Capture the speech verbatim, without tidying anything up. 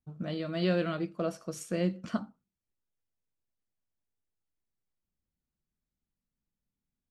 Meglio, meglio avere una piccola scossetta.